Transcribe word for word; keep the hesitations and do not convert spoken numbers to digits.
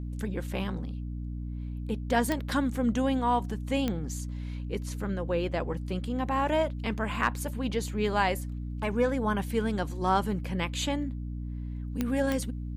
for your family. It doesn't come from doing all of the things. It's from the way that we're thinking about it. And perhaps if we just realize, I really want a feeling of love and connection, we realize